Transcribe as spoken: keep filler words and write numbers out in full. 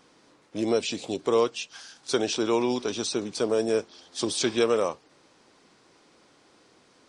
Víme všichni proč, ceny šly dolů, takže se víceméně soustředíme na